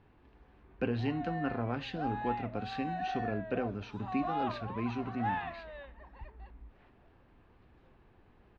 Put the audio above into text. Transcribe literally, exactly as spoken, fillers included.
Presenta una rebaixa del quatre per cent sobre el preu de sortida dels serveis ordinaris.